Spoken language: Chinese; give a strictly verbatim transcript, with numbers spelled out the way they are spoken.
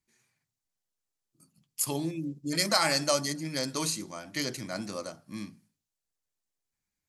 从年龄大人到年轻人都喜欢，这个挺难得的。嗯，